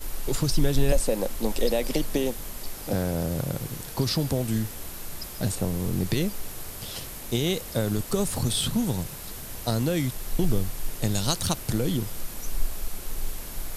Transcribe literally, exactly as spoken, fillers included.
Il faut s'imaginer la scène. Donc elle est agrippée, euh, cochon pendu à son épée, et euh, le coffre s'ouvre, un œil tombe, elle rattrape l'œil,